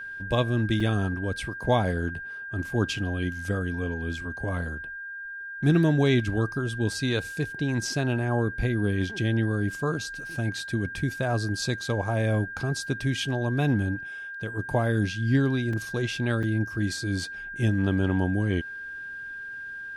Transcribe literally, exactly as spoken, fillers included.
Above and beyond what's required, unfortunately, very little is required. Minimum wage workers will see a fifteen cent an hour pay raise January first, thanks to a two thousand six Ohio constitutional amendment that requires yearly inflationary increases in the minimum wage.